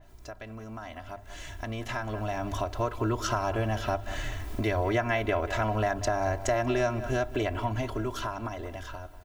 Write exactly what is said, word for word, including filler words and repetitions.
จะเป็นมือใหม่นะครับอันนี้ทางโรงแรมขอโทษคุณลูกค้าด้วยนะครับเดี๋ยวยังไงเดี๋ยวทางโรงแรมจะแจ้งเรื่องเพื่อเปลี่ยนห้องให้คุณลูกค้าใหม่เลยนะครับ